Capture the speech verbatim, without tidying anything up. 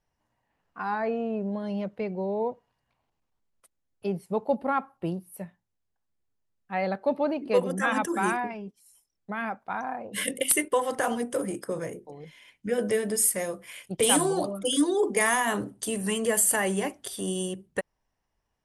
Aí, manhã pegou e disse: Vou comprar uma pizza. Aí ela comprou de O quê? Eu povo disse: tá Mas muito rico. rapaz, mas rapaz, Esse povo tá muito rico, velho. foi. Meu Deus do céu. Pizza Tem um, boa. tem um lugar que vende açaí aqui,